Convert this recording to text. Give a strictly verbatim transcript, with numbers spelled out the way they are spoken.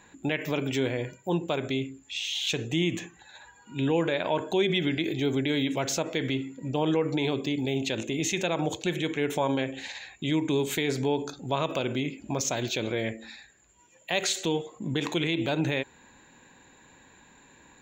Network जो है उन पर भी शदीद लोड है और कोई भी वीडियो जो वीडियो व्हाट्सएप पे भी डाउनलोड नहीं होती, नहीं चलती। इसी तरह मुख्तलिफ जो प्लेटफॉर्म है यूट्यूब, फेसबुक, वहाँ पर भी मसाइल चल रहे हैं। एक्स तो बिल्कुल ही बंद है।